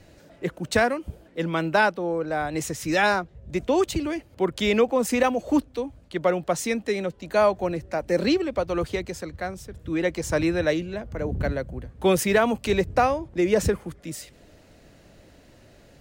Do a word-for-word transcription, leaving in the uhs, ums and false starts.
escucharon el mandato, la necesidad de todo Chiloé, porque no consideramos justo que para un paciente diagnosticado con esta terrible patología que es el cáncer tuviera que salir de la isla para buscar la cura. Consideramos que el Estado debía hacer justicia.